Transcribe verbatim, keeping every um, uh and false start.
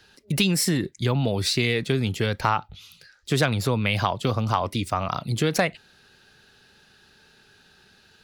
一定是有某些就是你觉得它就像你说的美好就很好的地方啊，你觉得在